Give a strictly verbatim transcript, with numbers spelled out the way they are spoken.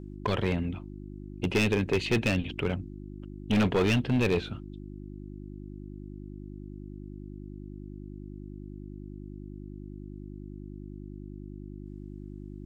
corriendo. Y tiene treinta y siete años, Turán. Yo no podía entender eso.